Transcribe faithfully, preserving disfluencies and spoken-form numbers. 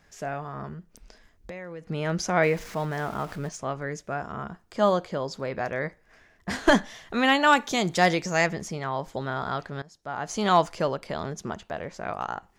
So, um, bear with me. I'm sorry, Full Metal Alchemist lovers, but uh, Kill la Kill's way better. I mean, I know I can't judge it because I haven't seen all of Full Metal Alchemist, but I've seen all of Kill la Kill, and it's much better. So, uh,